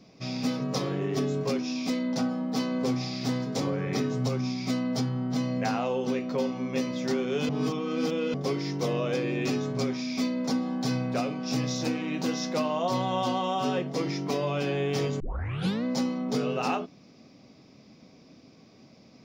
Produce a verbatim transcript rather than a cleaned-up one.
Boys push, push, boys push. Now we're coming through. Push, boys push. Don't you see the sky? Push, boys. We'll have